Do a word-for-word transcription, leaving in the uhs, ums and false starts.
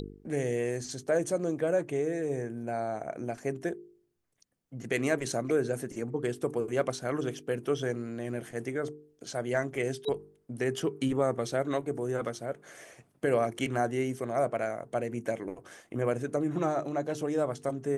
Eh, se está echando en cara que la, la gente venía avisando desde hace tiempo que esto podía pasar. Los expertos en energéticas sabían que esto, de hecho, iba a pasar, ¿no? Que podía pasar, pero aquí nadie hizo nada para, para evitarlo. Y me parece también una, una casualidad bastante